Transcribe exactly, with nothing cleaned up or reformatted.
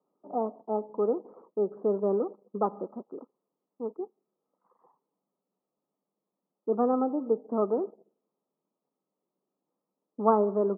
এক এক করে এক্স এর ভ্যালু বাড়তে থাকলো। ওকে, এবার আমাদের দেখতে হবে ওয়াই এর ভ্যালু